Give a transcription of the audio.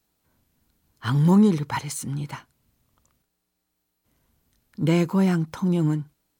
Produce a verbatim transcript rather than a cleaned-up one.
악몽이길 바랬습니다. 내 고향 통영은